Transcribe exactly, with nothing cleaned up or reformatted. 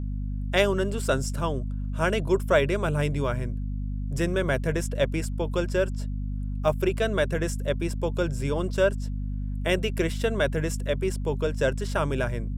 ऐं उन्हनि जूं संस्थाऊं हाणे गुड फ्राइडे मल्हाईंदियूं आहिनि, जिनि में Methodist Episcopal church, African Methodist Episcopal Xeon church ऐं दी क्रिश्चियन मेथडिस्ट एपिस्कोपल चर्च शामिल आहिनि।